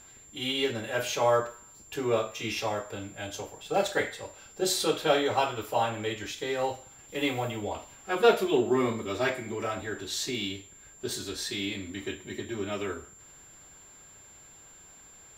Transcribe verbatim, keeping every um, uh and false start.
E and then F sharp, two up, G sharp, and, and so forth. So that's great. So this will tell you how to define a major scale, any one you want. I've left a little room because I can go down here to C. This is a C, and we could, we could do another